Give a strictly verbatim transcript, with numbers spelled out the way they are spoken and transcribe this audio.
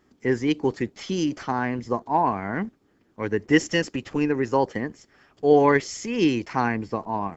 is equal to t times the r, or the distance between the resultants, or c times the r.